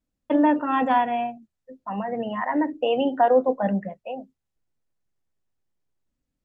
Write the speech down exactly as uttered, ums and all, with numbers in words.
चल कहाँ जा रहे हैं? समझ नहीं आ रहा, मैं सेविंग करूँ तो करूँ कैसे?